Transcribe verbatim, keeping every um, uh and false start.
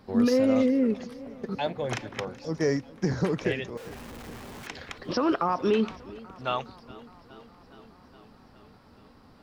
I'm going to first. Okay, okay. Can someone op me? No.